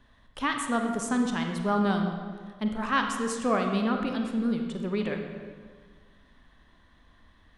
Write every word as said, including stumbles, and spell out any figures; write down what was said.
Kat's love of the sunshine is well known, and perhaps this story may not be unfamiliar to the reader.